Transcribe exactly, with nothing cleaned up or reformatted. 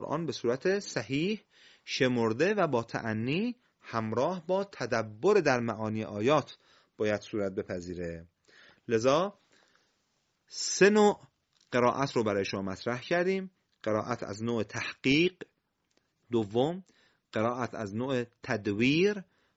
قرآن به صورت صحیح شمرده و با تأنی همراه با تدبر در معانی آیات باید صورت بپذیره. لذا سه نوع قرائت رو برای شما مطرح کردیم. قرائت از نوع تحقیق، دوم قرائت از نوع تدویر